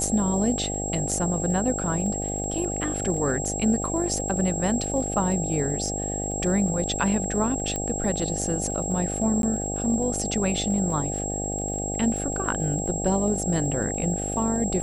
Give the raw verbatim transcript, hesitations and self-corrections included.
Its knowledge, and some of another kind, came afterwards in the course of an eventful five years, during which I have dropped the prejudices of my former humble situation in life, and forgotten the bellows mender in far different